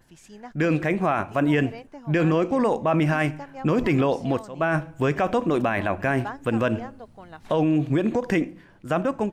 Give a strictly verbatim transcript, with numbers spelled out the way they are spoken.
đường Khánh Hòa - Văn Yên, đường nối quốc lộ ba mươi hai, nối tỉnh lộ một sáu ba với cao tốc Nội Bài - Lào Cai, vân vân. Ông Nguyễn Quốc Thịnh, Giám đốc công